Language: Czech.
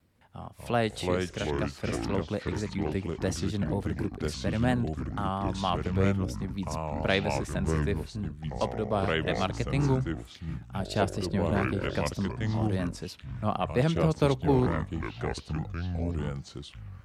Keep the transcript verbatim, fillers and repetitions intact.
Uh, Fletch je zkrátka First Locally Executing Decision over Group Experiment a má to být vlastně víc privacy sensitive obdoba remarketingu a částečně v nějakých custom audiences. No a během tohoto roku